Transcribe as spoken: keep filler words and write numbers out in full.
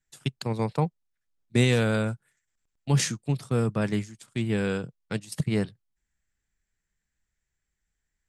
de fruits de temps en temps. Mais euh, moi, je suis contre euh, bah, les jus de fruits euh, industriels.